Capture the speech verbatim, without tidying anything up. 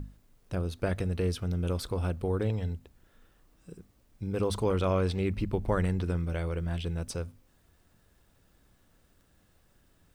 That was back in the days when the middle school had boarding, and middle schoolers always need people pouring into them, but I would imagine that's a